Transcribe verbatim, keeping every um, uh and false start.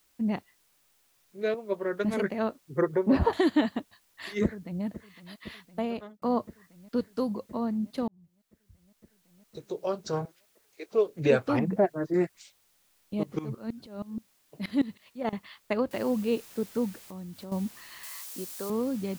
Enggak. Enggak, aku nggak pernah dengar. Mesin Teo. Baru dengar. Iya. Baru dengar. Teo tutug oncom. Tutug oncom. Itu diapain Kak nanti? Ya, tutug oncom. Ya, T U T U G, tutug oncom. Itu jadi